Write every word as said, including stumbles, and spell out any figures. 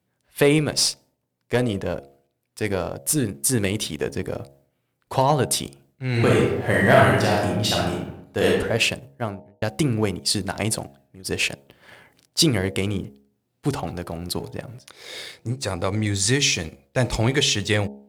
famous 跟你的这个 自, 自媒体的这个 quality、嗯、会很让人家影响你的 impression， 让人家定位你是哪一种 musician， 进而给你不同的工作这样子。你讲到 musician， 但同一个时间